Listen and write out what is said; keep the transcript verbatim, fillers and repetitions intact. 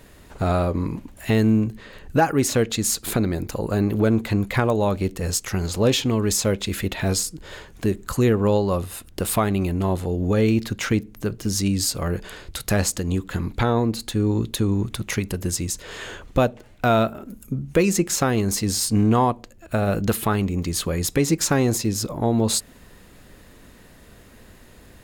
Um, and that research is fundamental, and one can catalog it as translational research if it has the clear role of defining a novel way to treat the disease or to test a new compound to, to, to treat the disease. But uh, basic science is not uh, defined in these ways. Basic science is almost